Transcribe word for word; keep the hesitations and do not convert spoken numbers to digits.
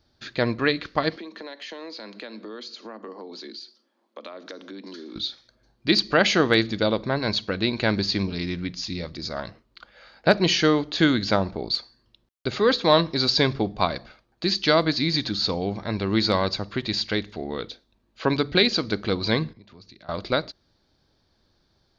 can break piping connections and can burst rubber hoses. But I've got good news. This pressure wave development and spreading can be simulated with C F Design. Let me show two examples. The first one is a simple pipe. This job is easy to solve and the results are pretty straightforward. From the place of the closing, it was the outlet,